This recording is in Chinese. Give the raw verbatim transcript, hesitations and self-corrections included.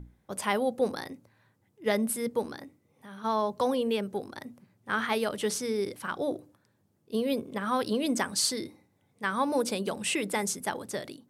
有财务部门、人资部门，然后供应链部门，然后还有就是法务、营运，然后营运长室，然后目前永续暂时在我这里。